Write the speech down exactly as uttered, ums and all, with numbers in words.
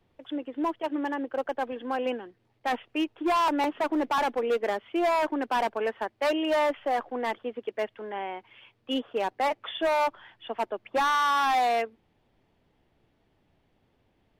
εξομικισμό φτιάχνουμε ένα μικρό καταβλισμό Ελλήνων. Τα σπίτια μέσα έχουν πάρα πολλή υγρασία, έχουν πάρα πολλές ατέλειες, έχουν αρχίσει και πέφτουν τείχη απ' έξω, σοφατοπιά. Ε...